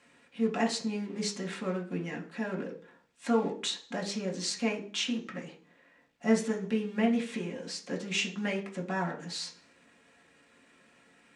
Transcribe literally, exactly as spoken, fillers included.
who best knew Mister Forogunyakolub, thought that he had escaped cheaply, as there had been many fears that he should make the Baroness.